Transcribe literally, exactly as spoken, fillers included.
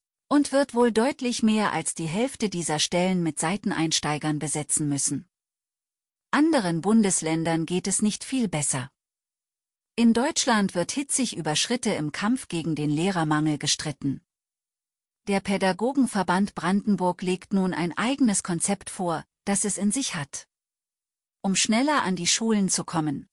und wird wohl deutlich mehr als die Hälfte dieser Stellen mit Seiteneinsteigern besetzen müssen. Anderen Bundesländern geht es nicht viel besser. In Deutschland wird hitzig über Schritte im Kampf gegen den Lehrermangel gestritten. Der Pädagogenverband Brandenburg legt nun ein eigenes Konzept vor, das es in sich hat. Um schneller an die Schulen zu kommen,